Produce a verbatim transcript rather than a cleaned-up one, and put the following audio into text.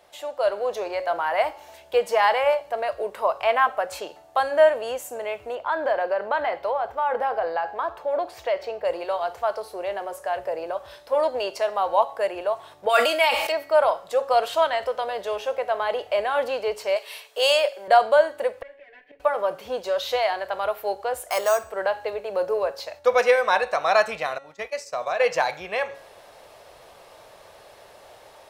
શું કરવું જોઈએ તમારે કે જ્યારે તમે ઉઠો એના પછી પંદર વીસ મિનિટની અંદર અગર બને તો અથવા અડધા કલાકમાં થોડુંક સ્ટ્રેચિંગ કરી લો અથવા તો સૂર્ય નમસ્કાર કરી લો, થોડુંક નેચરમાં વોક કરી લો, બોડીને એક્ટિવ કરો. જો કરશો ને તો તમે જોશો કે તમારી એનર્જી જે છે એ ડબલ ટ્રિપલ પણ વધી જશે અને તમારો ફોકસ, એલર્ટ, પ્રોડક્ટિવિટી બધું વધશે. તો પછી હવે મારે તમારાથી જાણવું છે કે સવારે જાગીને